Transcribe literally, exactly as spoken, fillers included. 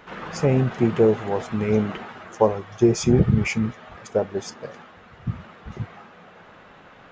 Saint Peter's was named for a Jesuit mission established there.